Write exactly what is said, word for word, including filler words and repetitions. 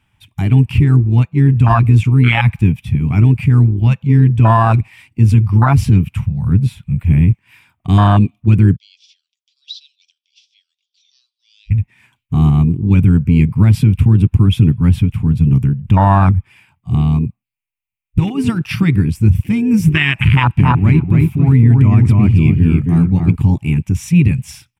I don't care what your dog is reactive to. I don't care what your dog is aggressive towards, okay? Um, whether it be Um, whether it be aggressive towards a person, aggressive towards another dog. Um, those are triggers. The things that happen right before your dog's behavior are what we call antecedents.